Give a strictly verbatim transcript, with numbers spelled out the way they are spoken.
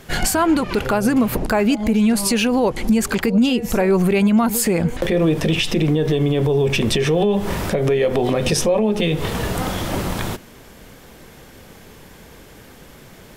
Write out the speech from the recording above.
Сам доктор Казымов ковид перенес тяжело. Несколько дней провел в реанимации. Первые три-четыре дня для меня было очень тяжело, когда я был на кислороде.